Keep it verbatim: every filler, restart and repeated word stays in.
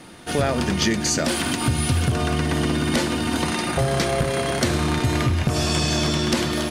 Pull out with the jigsaw.